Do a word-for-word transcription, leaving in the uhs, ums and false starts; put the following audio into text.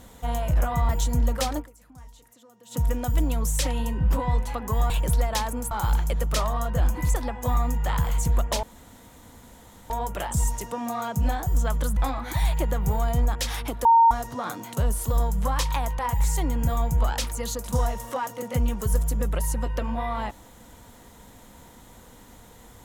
Очень для гонок этих мальчик тяжело дышит, виновен не Усейн Болт. Погода, если разность, а, это продан. Все для понта, типа о образ, типа модно. Завтра о, я довольна, это мой план. Твое слово, это все не ново. Где же твой фарт, это не вызов тебе, брось в это мой.